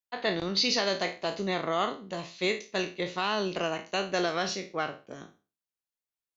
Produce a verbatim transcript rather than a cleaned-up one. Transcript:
En anunci s'ha detectat un error de fet pel que fa al redactat de la base quarta.